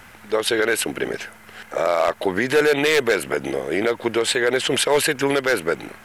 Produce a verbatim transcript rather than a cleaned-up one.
До сега не сум приметил. Ако виделе, не е безбедно. Инаку до сега не сум се осетил небезбедно.